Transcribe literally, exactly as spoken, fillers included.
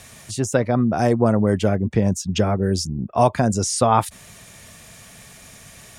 It's just like I'm, I want to wear jogging pants and joggers and all kinds of soft